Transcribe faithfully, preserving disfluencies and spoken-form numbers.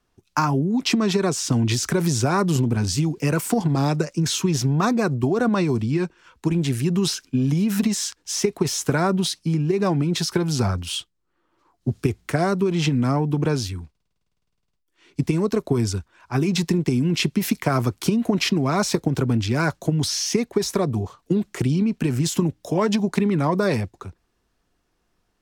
A última geração de escravizados no Brasil era formada, em sua esmagadora maioria, por indivíduos livres, sequestrados e ilegalmente escravizados. O pecado original do Brasil. E tem outra coisa, a Lei de trinta e um tipificava quem continuasse a contrabandear como sequestrador, um crime previsto no Código Criminal da época.